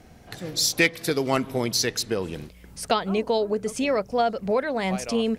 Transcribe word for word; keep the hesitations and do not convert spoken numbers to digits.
Stick to the one point six billion dollars. Scott Nickel with the Sierra Club Borderlands team